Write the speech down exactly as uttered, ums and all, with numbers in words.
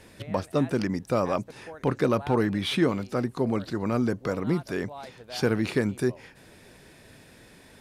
bastante limitada, porque la prohibición, tal y como el tribunal le permite ser vigente,